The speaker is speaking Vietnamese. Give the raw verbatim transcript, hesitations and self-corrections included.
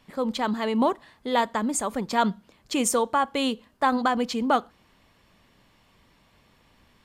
không trăm hai mươi mốt là tám mươi sáu phần trăm. Chỉ số pê a pê i tăng ba mươi chín bậc.